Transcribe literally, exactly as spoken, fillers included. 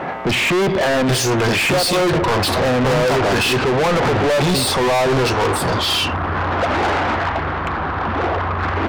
the sheep and the shepherd, and uh, with a wonderful blessing for los golfos.